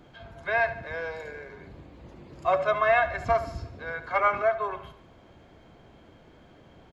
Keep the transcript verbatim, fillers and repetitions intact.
ve e, atamaya esas e, kararlar doğrultusunda